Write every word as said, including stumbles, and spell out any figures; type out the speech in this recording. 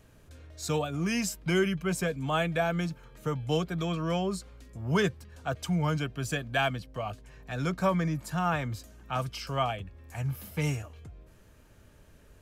So at least thirty percent mind damage for both of those rolls with a two hundred percent damage proc. And look how many times I've tried and failed.